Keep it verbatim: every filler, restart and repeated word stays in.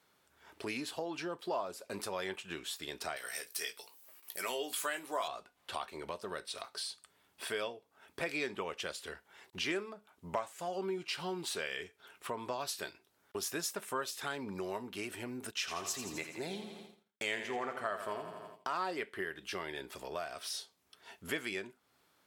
Please hold your applause until I introduce the entire head table. An old friend Rob, talking about the Red Sox. Phil, Peggy in Dorchester. Jim Bartholomew Chauncey from Boston. Was this the first time Norm gave him the Chauncey nickname? Andrew on a car phone. I appear to join in for the laughs. Vivian,